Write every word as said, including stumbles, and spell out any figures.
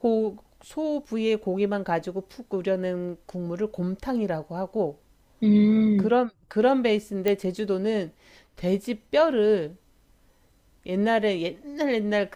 고, 소 부위의 고기만 가지고 푹 끓여낸 국물을 곰탕이라고 하고 음, 그런 그런 베이스인데 제주도는 돼지 뼈를 옛날에 옛날 옛날